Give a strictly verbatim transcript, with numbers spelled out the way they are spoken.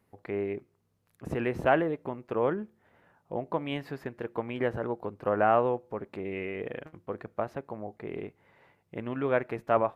o que se les sale de control. A un comienzo es entre comillas algo controlado porque, porque pasa como que en un lugar que estaba